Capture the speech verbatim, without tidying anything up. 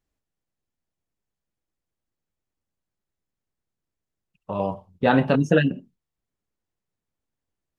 اه يعني انت مثلا.